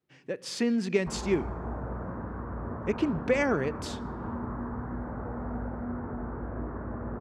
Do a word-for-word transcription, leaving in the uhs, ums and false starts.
that sins against you. It can bear it